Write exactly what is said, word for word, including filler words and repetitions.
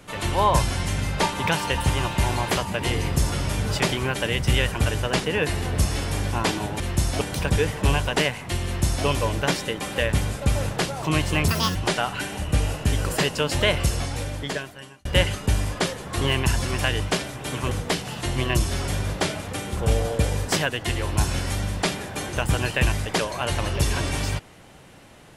を生かして次のパフォーマンスだったりシューティングだったり エイチディーアイ さんから頂いてるあの企画の中でどんどん出していって、このいちねんかんまたいっこ成長していいダンサーになってにねんめ始めたり、日本みんなにこうシェアできるようなダンサーになりたいなって今日改めて感じました。